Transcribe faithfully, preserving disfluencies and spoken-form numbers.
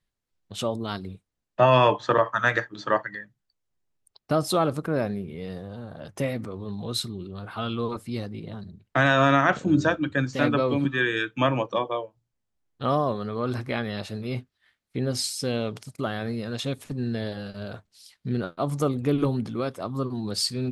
ما شاء الله عليه. اه بصراحة نجح بصراحة جامد. تاتسو على فكرة يعني آه، تعب قبل ما وصل للمرحلة اللي هو فيها دي يعني. انا انا عارفه من ساعة ما كان ستاند تعب اب أوي. كوميدي اتمرمط، اه طبعا. اه ما انا بقول لك يعني عشان ايه، في ناس آه، بتطلع يعني انا شايف ان آه، من افضل جيلهم دلوقتي افضل الممثلين